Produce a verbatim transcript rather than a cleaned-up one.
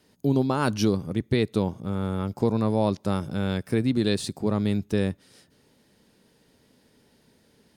Un omaggio, ripeto, eh, ancora una volta, eh, credibile sicuramente